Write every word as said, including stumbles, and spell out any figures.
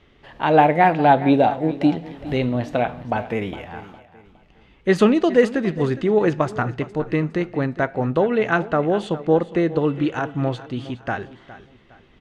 alargar la vida útil de nuestra batería. El sonido de este dispositivo es bastante potente, cuenta con doble altavoz, soporte Dolby Atmos digital.